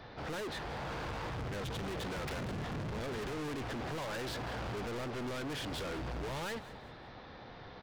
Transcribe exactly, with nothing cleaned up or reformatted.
Plate? What else do you need to know about it? Well, it already complies with the London Line Mission Zone. Why?